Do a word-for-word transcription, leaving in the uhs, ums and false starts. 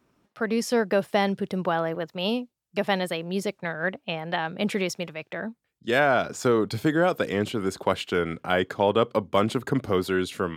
producer Gofen Putumbwele with me. Gofen is a music nerd and um, introduced me to Victor. Yeah, so to figure out the answer to this question, I called up a bunch of composers from